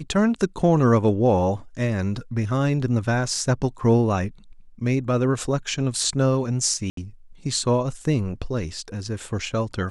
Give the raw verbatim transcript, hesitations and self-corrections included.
He turned the corner of a wall, and, behind in the vast sepulchral light, made by the reflection of snow and sea, he saw a thing placed as if for shelter